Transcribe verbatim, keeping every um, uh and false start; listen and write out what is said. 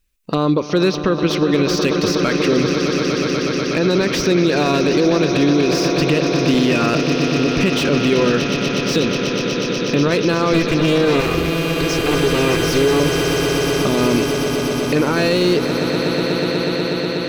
Um, but for this purpose, we're going to stick to Spectrum. And the next thing uh, that you'll want to do is to get the, uh, the pitch of your synth. And right now you can hear it's leveled out at zero. Um, and I